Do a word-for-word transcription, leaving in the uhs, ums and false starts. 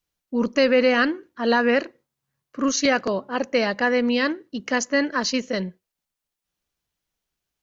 Urte berean, halaber, Prusiako Arte Akademian ikasten hasi zen.